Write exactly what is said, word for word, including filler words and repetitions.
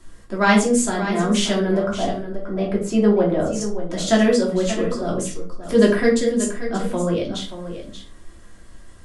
The rising sun now shone on the cliff, and they could see the windows, the shutters of which were closed, through the curtains of foliage.